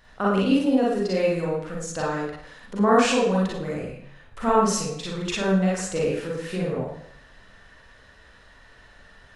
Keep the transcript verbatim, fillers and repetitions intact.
On the evening of the day the old prince died, the marshal went away, promising to return next day for the funeral.